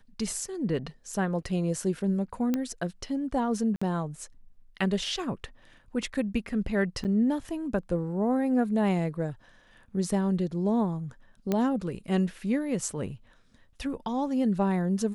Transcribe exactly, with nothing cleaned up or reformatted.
descended simultaneously from the corners of ten thousand mouths, and a shout, which could be compared to nothing but the roaring of Niagara, resounded long, loudly, and furiously through all the environs of